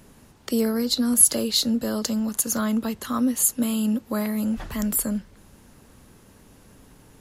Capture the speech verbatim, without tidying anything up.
The original station building was designed by Thomas Mayne Waring Penson.